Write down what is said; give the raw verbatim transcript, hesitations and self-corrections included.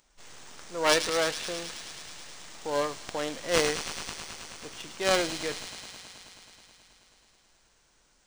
in the right direction for point A, what you get is you get